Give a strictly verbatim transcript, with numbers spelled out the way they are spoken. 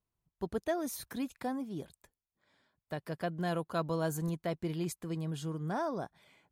Попыталась вскрыть конверт. Так как одна рука была занята перелистыванием журнала,